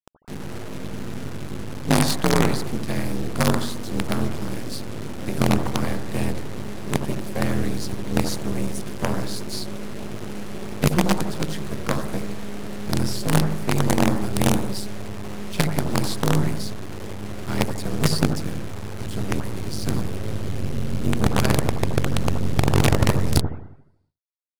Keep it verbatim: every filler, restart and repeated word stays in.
These stories contain ghosts and vampires, the unquiet dead, living fairies and mist-wreathed forests. If you like a touch of the gothic and the slight feeling of unease, check out my stories, either to listen to or to read for yourself. Either way,